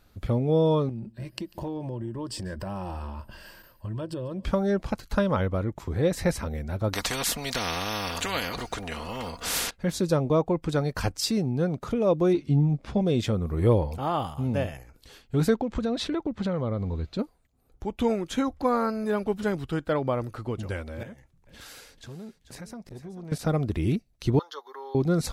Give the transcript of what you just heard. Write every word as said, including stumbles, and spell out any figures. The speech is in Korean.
병원 히키코모리로 지내다. 얼마 전 평일 파트타임 알바를 구해 세상에 나가게 되었습니다. 좋아요. 그렇군요. 헬스장과 골프장이 같이 있는 클럽의 인포메이션으로요. 아, 음. 네. 여기서의 골프장은 실내 골프장을 말하는 거겠죠? 보통 체육관이랑 골프장이 붙어있다고 말하면 그거죠. 네네. 네. 저는 세상 대부분의 사람들이 기본적으로는